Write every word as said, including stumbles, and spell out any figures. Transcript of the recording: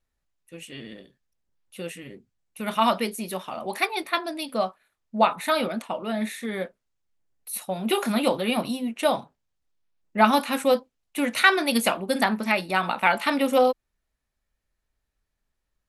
就是就是就是好好对自己就好了。我看见他们那个网上有人讨论是从就可能有的人有抑郁症，然后他说就是他们那个角度跟咱们不太一样吧，反正他们就说